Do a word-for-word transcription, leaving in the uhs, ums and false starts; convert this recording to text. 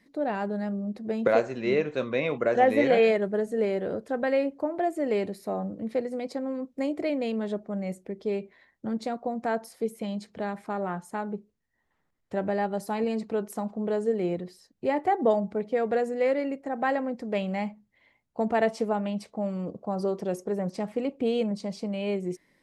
estruturado, né? Muito bem feito. Brasileiro também, o brasileiro. Brasileiro, brasileiro. Eu trabalhei com brasileiro só. Infelizmente, eu não nem treinei meu japonês, porque não tinha o contato suficiente para falar, sabe? Trabalhava só em linha de produção com brasileiros. E é até bom, porque o brasileiro ele trabalha muito bem, né? Comparativamente com, com as outras, por exemplo, tinha filipino, tinha chineses.